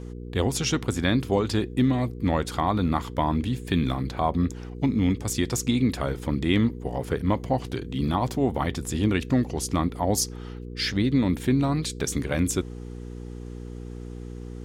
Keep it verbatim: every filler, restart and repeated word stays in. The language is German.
Der russische Präsident wollte immer neutrale Nachbarn wie Finnland haben und nun passiert das Gegenteil von dem, worauf er immer pochte. Die NATO weitet sich in Richtung Russland aus. Schweden und Finnland, dessen Grenze